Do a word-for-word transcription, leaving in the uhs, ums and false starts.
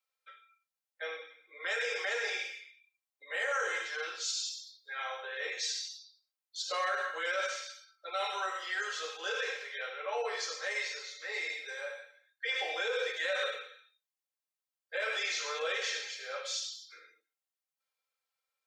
And many, many marriages nowadays start with a number of years of living together. It always amazes me that people live together, have these relationships,